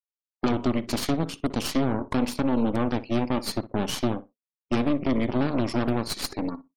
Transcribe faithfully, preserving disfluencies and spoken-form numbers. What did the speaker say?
L'autorització d'explotació consta en el model de guia de circulació i ha d'imprimir-la l'usuari del sistema.